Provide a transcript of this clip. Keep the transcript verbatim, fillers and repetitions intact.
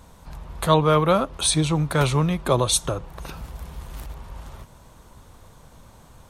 Cal veure si és un cas únic a l'Estat.